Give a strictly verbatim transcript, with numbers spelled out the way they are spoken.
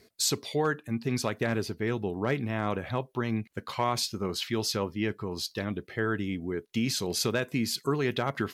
support and things like that is available right now to help bring the cost of those fuel cell vehicles down to parity with diesel so that these early adopter